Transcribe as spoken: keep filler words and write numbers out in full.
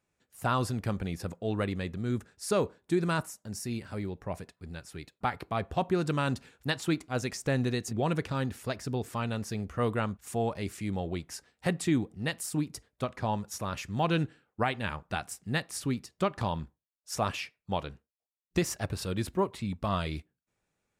Thousand companies have already made the move, so do the maths and see how you will profit with NetSuite. Backed by popular demand, NetSuite has extended its one-of-a-kind flexible financing program for a few more weeks. Head to netsuite.com slash modern right now. That's netsuite.com slash modern. This episode is brought to you by